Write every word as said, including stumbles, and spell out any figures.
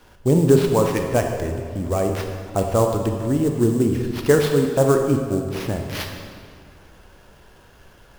When this was effected, he writes, I felt a degree of relief scarcely ever equaled since.